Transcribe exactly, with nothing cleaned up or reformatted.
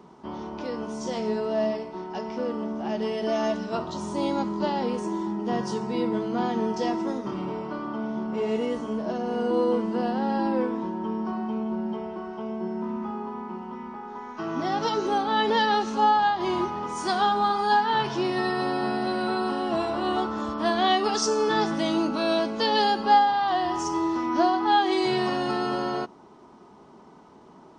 Couldn't stay away, I couldn't fight it. I'd hope to see my face, that you'd be reminded that for me it isn't over. Never mind, I'll find someone like you. I wish nothing but the best.